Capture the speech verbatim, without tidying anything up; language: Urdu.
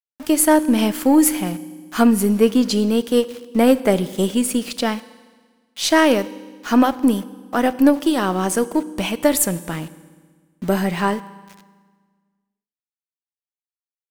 کے ساتھ محفوظ ہیں، ہم زندگی جینے کے نئے طریقے ہی سیکھ جائیں۔ شاید ہم اپنی اور اپنوں کی آوازوں کو بہتر سن پائیں۔ بہرحال